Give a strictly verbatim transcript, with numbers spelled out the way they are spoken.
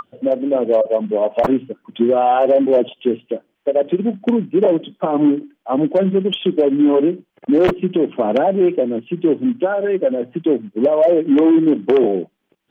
nakunaka vakamboafarisa kuti varambe vachitesta. Saka tiri kukurudzira kuti pamwe hamukwanise kusvika nyore newe city of Harare kana city of Mutare kana city of Bulawayo iwe une boho.